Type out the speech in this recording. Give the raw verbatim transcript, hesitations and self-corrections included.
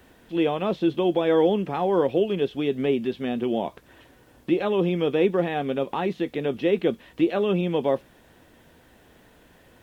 on us as though by our own power or holiness we had made this man to walk. The Elohim of Abraham and of Isaac and of Jacob, the Elohim of our